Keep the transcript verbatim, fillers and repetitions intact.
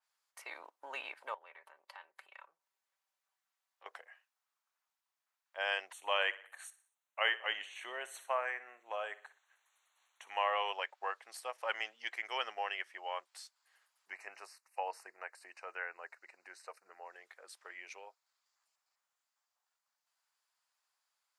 to leave no later than ten p.m. Okay. And, like, are, are you sure it's fine, like, tomorrow, like, work and stuff? I mean, you can go in the morning if you want. We can just fall asleep next to each other and, like, we can do stuff in the morning as per usual.